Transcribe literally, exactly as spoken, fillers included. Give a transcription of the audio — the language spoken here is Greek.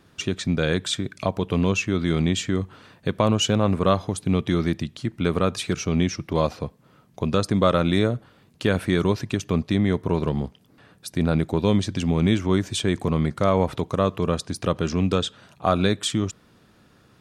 εξήντα έξι από τον Όσιο Διονύσιο επάνω σε έναν βράχο στην νοτιοδυτική πλευρά της Χερσονήσου του Άθο, κοντά στην παραλία, και αφιερώθηκε στον τίμιο πρόδρομο. Στην ανοικοδόμηση της μονής βοήθησε οικονομικά ο αυτοκράτορας της Τραπεζούντας Αλέξιος